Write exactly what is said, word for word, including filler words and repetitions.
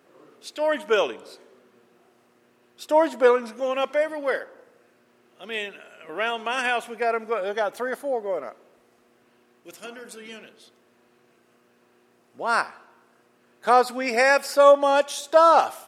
Storage buildings. Storage buildings are going up everywhere. I mean, around my house, we got them. We got three or four going up with hundreds of units. Why? Because we have so much stuff.